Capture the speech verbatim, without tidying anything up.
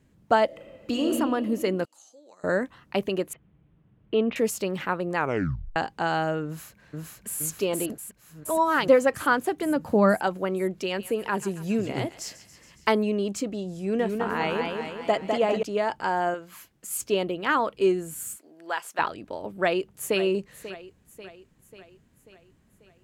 But being someone who's in the core, I think it's interesting having that of standing. Go on. There's a concept in the core of when you're dancing as a unit and you need to be unified, unified. that the idea of standing out is less valuable, right? Say, right, say, right, say, right.